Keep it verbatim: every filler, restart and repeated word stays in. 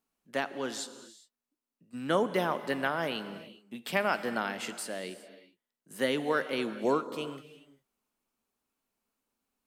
that was no doubt denying, you cannot deny, I should say, they were a working